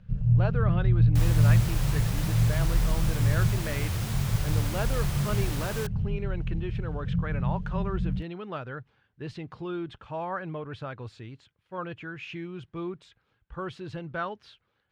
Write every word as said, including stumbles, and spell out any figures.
Leather honey was invented in the nineteen sixties. It's family-owned and American-made. And the Leather Honey leather cleaner and conditioner works great on all colors of genuine leather. This includes car and motorcycle seats, furniture, shoes, boots, purses, and belts.